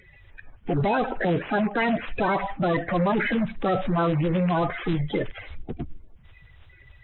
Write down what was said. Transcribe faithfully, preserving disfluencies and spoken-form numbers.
The bus is sometimes staffed by promotions personnel giving out free gifts.